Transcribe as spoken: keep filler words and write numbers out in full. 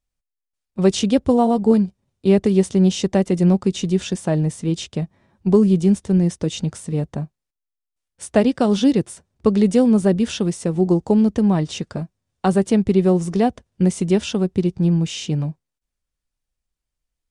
В очаге пылал огонь, и это, если не считать одинокой чадившей сальной свечки, был единственный источник света. Старик-алжирец поглядел на забившегося в угол комнаты мальчика, а затем перевел взгляд на сидевшего перед ним мужчину.